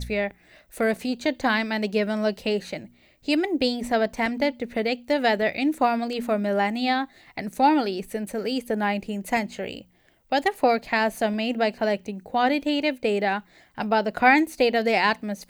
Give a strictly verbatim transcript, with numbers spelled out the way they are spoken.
atmosphere for a future time and a given location. Human beings have attempted to predict the weather informally for millennia and formally since at least the nineteenth century. Weather forecasts are made by collecting quantitative data about the current state of the atmosphere